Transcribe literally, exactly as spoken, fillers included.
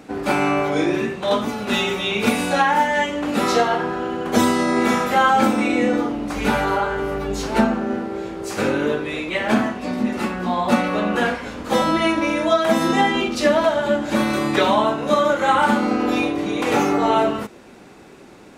มืดมนไม่มีแสงจันทร์ดาวเดียวที่ผ่านฉันเธอไม่แงนขึ้นมองวันนั้นคงไม่มีวันได้เจอก่อนว่ารักมีเพียงวัน